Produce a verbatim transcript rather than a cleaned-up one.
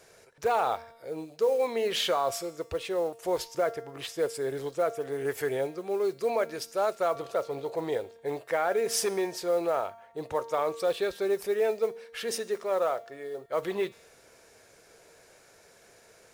Da, în două mii șase, după ce au fost date publicității rezultatele referendumului, Duma de Stat a adoptat un document în care se menționa importanța acestui referendum și se declara că a venit